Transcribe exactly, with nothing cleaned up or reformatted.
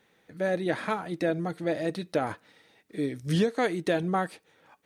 Hvad er det, jeg har i Danmark? Hvad er det, der øh, virker i Danmark?